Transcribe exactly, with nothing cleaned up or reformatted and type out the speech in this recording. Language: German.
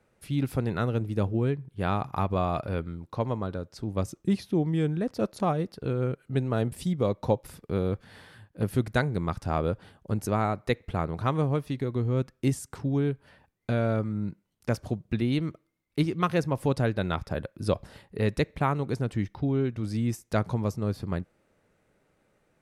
viel von den anderen wiederholen. Ja, aber ähm, kommen wir mal dazu, was ich so mir in letzter Zeit äh, mit meinem Fieberkopf äh, äh, für Gedanken gemacht habe. Und zwar Deckplanung. Haben wir häufiger gehört, ist cool. Ähm, das Problem, ich mache jetzt mal Vorteile, dann Nachteile. So, äh, Deckplanung ist natürlich cool. Du siehst, da kommt was Neues für mein